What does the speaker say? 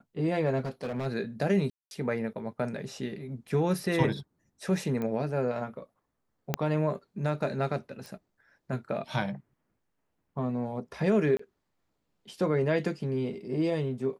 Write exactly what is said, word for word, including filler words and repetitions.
エーアイ がなかったら、まず誰に聞けばいいのか分かんないし、行政そうです。書士にもわざわざなんか、お金もなか、なかったらさ、なんか、はい。あの、頼る人がいないときに エーアイ にじょ